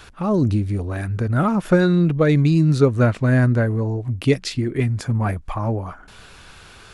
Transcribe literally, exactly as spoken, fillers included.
I'll give you land enough, and by means of that land I will get you into my power.